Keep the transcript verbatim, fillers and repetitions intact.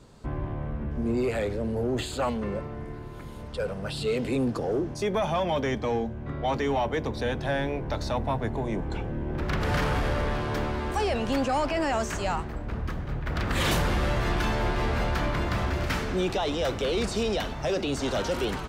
你係咁好心嘅，就同我寫篇稿。支筆喺我哋度，我哋要話俾讀者聽，特首包庇高要求。輝爺唔見咗，我驚佢有事啊！依家已經有幾千人喺個電視台出邊